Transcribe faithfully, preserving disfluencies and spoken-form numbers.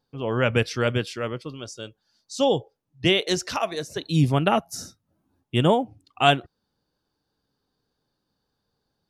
Or Rebic, Rebic, Rebic was missing. So there is caveats to even that, you know? And